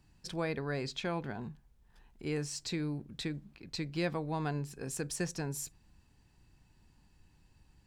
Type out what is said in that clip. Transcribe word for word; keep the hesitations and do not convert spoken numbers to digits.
The way to raise children is to to to give a woman subsistence